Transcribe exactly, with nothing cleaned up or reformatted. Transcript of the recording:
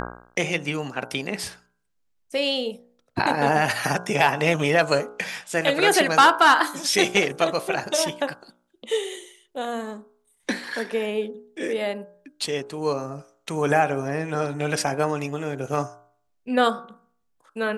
¿Es el Dibu Martínez? Sí. Ah, te gané, mira, pues. O sea, en la El mío es el próxima. Papa. Sí, el Papa Francisco. Ah, ok, Eh, bien. Che, tuvo, tuvo largo, ¿eh? No, no lo sacamos ninguno de los dos. No, no,